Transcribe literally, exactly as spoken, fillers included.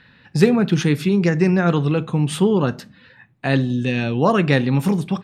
زي ما انتم شايفين قاعدين نعرض لكم صورة الورقة اللي مفروض توقع